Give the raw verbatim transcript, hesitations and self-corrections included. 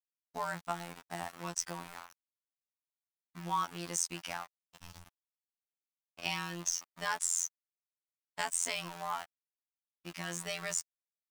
horrified at what's going on, want me to speak out. And that's, that's saying a lot, because they risk